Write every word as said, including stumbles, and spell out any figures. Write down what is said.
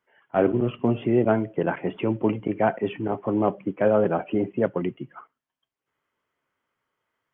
Algunos consideran que la gestión política es una forma aplicada de la ciencia política.